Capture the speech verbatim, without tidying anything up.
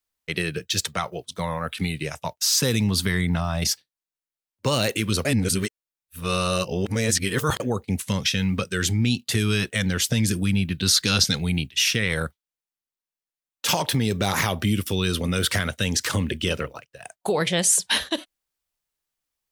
just about what was going on in our community. I thought the setting was very nice, but it was a the old man's get every working function, but there's meat to it. And there's things that we need to discuss and that we need to share. Talk to me about how beautiful it is when those kind of things come together like that. Gorgeous.